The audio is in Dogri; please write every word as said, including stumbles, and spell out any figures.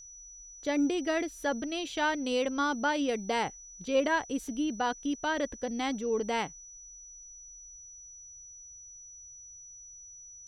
चंडीगढ़ सभनें शा नेड़मां ब्हाई अड्डा ऐ, जेह्‌ड़ा इसगी बाकी भारत कन्नै जोड़दा ऐ।